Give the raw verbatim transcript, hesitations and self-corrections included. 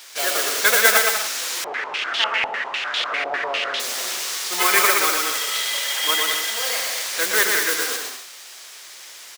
മോനെ രണ്ടുപേരും